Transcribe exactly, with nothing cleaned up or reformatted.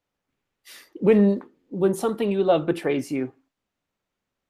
When when something you love betrays you,